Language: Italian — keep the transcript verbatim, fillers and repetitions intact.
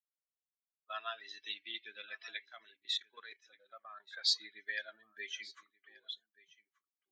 L'analisi dei video delle telecamere di sicurezza della banca si rivelano invece infruttuose.